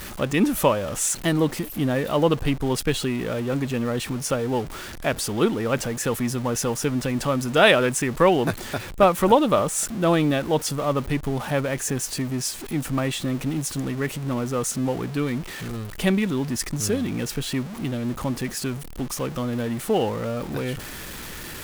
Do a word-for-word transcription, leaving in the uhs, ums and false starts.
identify us. And look, you know, a lot of people, especially a younger generation, would say, well, absolutely, I take selfies of myself seventeen times a day, I don't see a problem. But for a lot of us, knowing that lots of other people have access to this information and can instantly recognise us and what we're doing mm. can be a little disconcerting, mm. especially, you know, in the context of books like nineteen eighty-four, uh, where